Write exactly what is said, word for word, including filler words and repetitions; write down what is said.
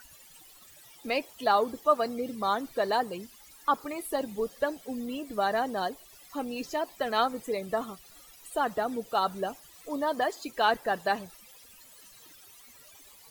ਮੈਂ ਕਲਾਉਡ ਭਵਨ ਨਿਰਮਾਣ ਕਲਾ ਲਈ ਆਪਣੇ ਸਰਬੋਤਮ ਉਮੀਦਵਾਰਾਂ ਨਾਲ ਹਮੇਸ਼ਾ ਤਣਾਅ ਵਿੱਚ ਰਹਿੰਦਾ ਹਾਂ। ਸਾਡਾ ਮੁਕਾਬਲਾ ਉਨ੍ਹਾਂ ਦਾ ਸ਼ਿਕਾਰ ਕਰਦਾ ਹੈ।